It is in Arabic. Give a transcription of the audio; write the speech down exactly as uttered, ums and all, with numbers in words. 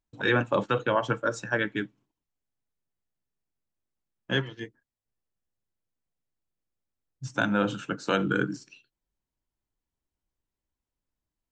تقريبا في افريقيا وعشرة في اسيا، حاجه كده. عيب دي. استنى بشوف لك سؤال ديزل.